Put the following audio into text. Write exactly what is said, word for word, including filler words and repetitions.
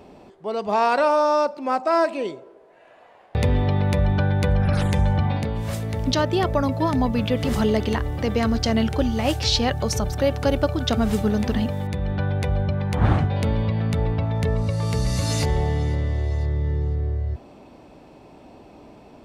बोलो भारत माता की। जदि आपंक आम भिडी भल लगा तेब आम चैनल को लाइक शेयर और सब्सक्राइब करने को जमा भी भूलु नहीं।